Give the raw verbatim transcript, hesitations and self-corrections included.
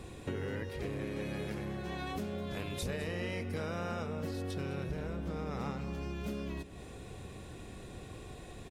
her care and take us to heaven.